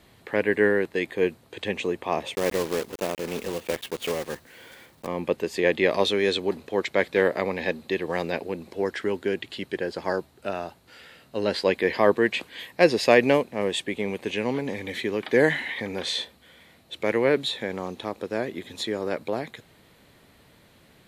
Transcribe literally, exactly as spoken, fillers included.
predator, they could potentially pass right over it without any ill effects whatsoever. Um, but that's the idea. Also, he has a wooden porch back there. I went ahead and did around that wooden porch real good to keep it as a har uh, a less like a harborage. As a side note, I was speaking with the gentleman, and if you look there in this spider webs, and on top of that, you can see all that black.